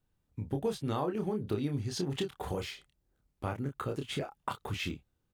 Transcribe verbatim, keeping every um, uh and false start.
بہٕ گوس ناولہ ہنٛد دویم حصہٕ وٕچھتھ خۄش۔ پرنہٕ خٲطرٕ چھےٚ یہ اکھ خوشی۔